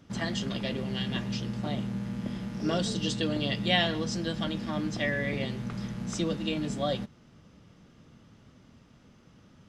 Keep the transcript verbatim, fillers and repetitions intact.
attention like I do when I'm actually playing. I'm mostly just doing it, yeah, listen to the funny commentary and see what the game is like.